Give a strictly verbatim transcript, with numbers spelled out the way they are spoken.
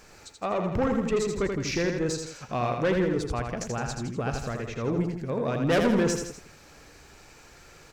Uh, reporter from Jason Quick, who shared this uh, right here in this podcast last week, last Friday show, a week ago, uh, never missed